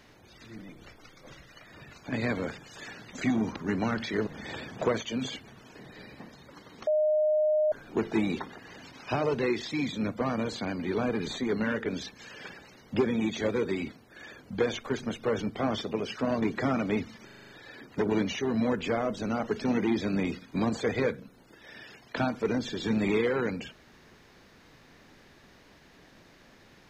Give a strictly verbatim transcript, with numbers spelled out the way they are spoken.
I have a few remarks here, questions. With the holiday season upon us, I'm delighted to see Americans giving each other the best Christmas present possible, a strong economy that will ensure more jobs and opportunities in the months ahead. Confidence is in the air, and